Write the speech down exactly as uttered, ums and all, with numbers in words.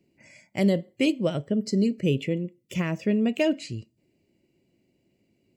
And a big welcome to new patron Catherine Magauchi.